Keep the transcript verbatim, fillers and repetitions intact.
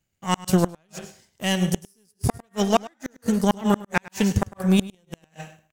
entourage, and this is part of a larger conglomerate Action Park Media that